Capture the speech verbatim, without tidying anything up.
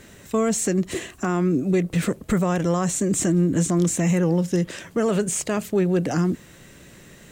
for us, and um, we'd pr- provide a licence, and as long as they had all of the relevant stuff, we would um,